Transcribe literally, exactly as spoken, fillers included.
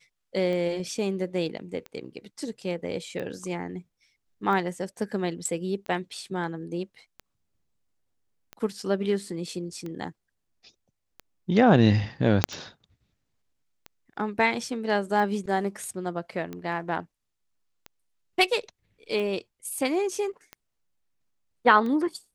e, şeyinde değilim dediğim gibi. Türkiye'de yaşıyoruz yani. Maalesef takım elbise giyip ben pişmanım deyip kurtulabiliyorsun işin içinden. Yani evet. Ama ben işin biraz daha vicdani kısmına bakıyorum galiba. Peki e, senin için yanlış